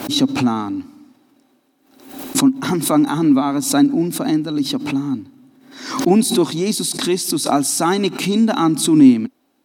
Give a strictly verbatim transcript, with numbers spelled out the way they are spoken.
Plan. Von Anfang an war es sein unveränderlicher Plan, uns durch Jesus Christus als seine Kinder anzunehmen